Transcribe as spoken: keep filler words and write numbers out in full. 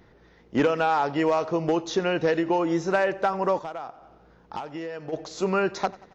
일어나 아기와 그 모친을 데리고 이스라엘 땅으로 가라. 아기의 목숨을 찾